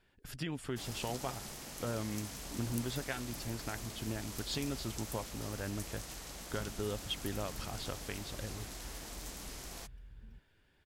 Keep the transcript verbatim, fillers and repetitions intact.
Fordi hun følte sig sårbar. Øhm, men hun vil så gerne lige tage en snak med turneringen på et senere tidspunkt for at finde ud af, hvordan man kan gøre det bedre for spillere og presse og fans og alle.